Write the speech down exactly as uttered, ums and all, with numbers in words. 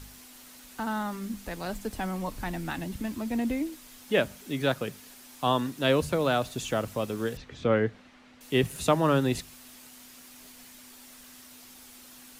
Um, they let us determine what kind of management we're going to do? Yeah, exactly. Um, they also allow us to stratify the risk. So if someone only...